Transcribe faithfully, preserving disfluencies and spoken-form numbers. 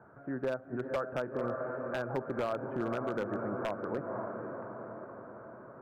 to your desk and just start typing and hope to God that you remembered everything properly.